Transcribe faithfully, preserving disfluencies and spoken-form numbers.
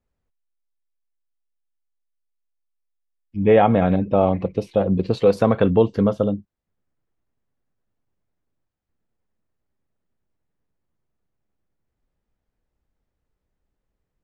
ليه يا عم؟ يعني انت انت بتسرق بتسرق السمكه البلطي مثلا؟